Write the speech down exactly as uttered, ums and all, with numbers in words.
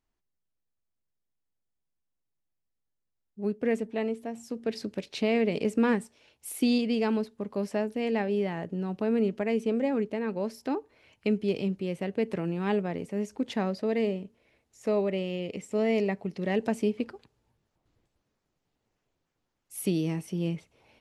Uy, pero ese plan está súper, súper chévere. Es más, si digamos por cosas de la vida no pueden venir para diciembre, ahorita en agosto empie- empieza el Petronio Álvarez. ¿Has escuchado sobre, sobre esto de la cultura del Pacífico? Sí, así es.